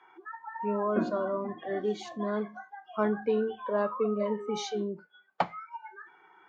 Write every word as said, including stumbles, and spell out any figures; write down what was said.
revolves around traditional hunting, trapping, and fishing.